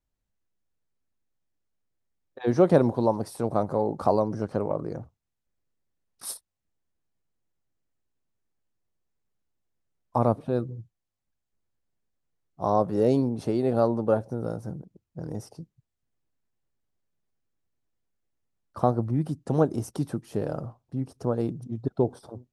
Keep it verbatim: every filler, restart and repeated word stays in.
E, Joker'imi kullanmak istiyorum kanka. O kalan bir Joker vardı ya. Arapça yazdım. Abi en şeyini kaldı bıraktın zaten. Yani eski. Kanka büyük ihtimal eski Türkçe ya. Büyük ihtimal yüzde doksan.